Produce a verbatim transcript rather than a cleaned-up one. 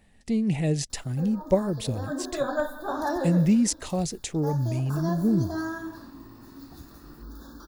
Sting has tiny barbs on its tooth, and these cause it to remain in the wound.